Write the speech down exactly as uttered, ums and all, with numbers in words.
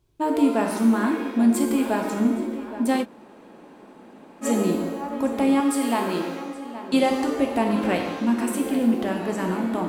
दैबाज्रुमा मोनसे दैबाज्रुम जाय रायजोनि क'ट्टायाम जिल्लानि इरात्तुपेट्टानिफ्राय माखासे किल'मिटार गोजानाव दं।